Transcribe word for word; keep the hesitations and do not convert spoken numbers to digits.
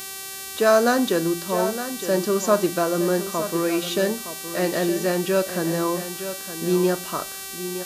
Jalan Jelutong, Sentosa Development Corporation, and Alexandra Canal Linear Park.